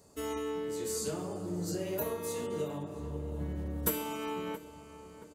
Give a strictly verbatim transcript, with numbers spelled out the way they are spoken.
Is your songs they all too long?